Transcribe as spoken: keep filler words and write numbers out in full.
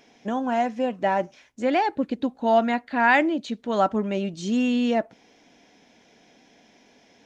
Não é verdade. Diz ele: "É, porque tu come a carne, tipo, lá por meio-dia".